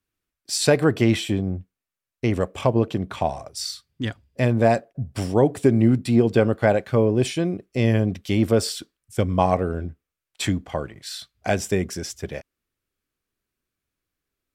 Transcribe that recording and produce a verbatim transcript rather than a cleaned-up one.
segregation a Republican cause. Yeah. And that broke the New Deal Democratic coalition and gave us the modern two parties as they exist today.